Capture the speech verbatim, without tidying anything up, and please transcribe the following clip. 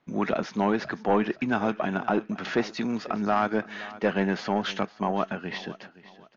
wurde als neues Gebäude innerhalb einer alten Befestigungsanlage der Renaissance-Stadtmauer errichtet.